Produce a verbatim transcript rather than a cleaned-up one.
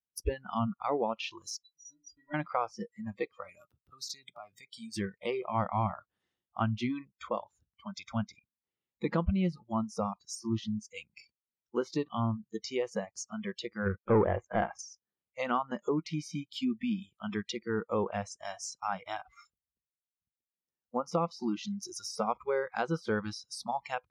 It's been on our watch list since we ran across it in a Vic write-up posted by Vic user A R R on June twelfth, twenty twenty. The company is OneSoft Solutions Incorporated, listed on the T S X under ticker O S S, and on the O T C Q B under ticker O S S I F. OneSoft Solutions is a software as a service small cap